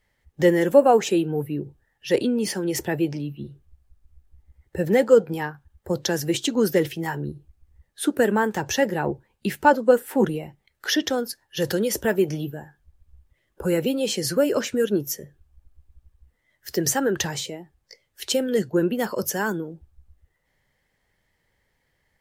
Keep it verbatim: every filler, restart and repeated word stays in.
Denerwował się i mówił, że inni są niesprawiedliwi. Pewnego dnia, podczas wyścigu z delfinami, Supermanta przegrał i wpadł we furię, krzycząc, że to niesprawiedliwe. Pojawienie się złej ośmiornicy. W tym samym czasie, w ciemnych głębinach oceanu,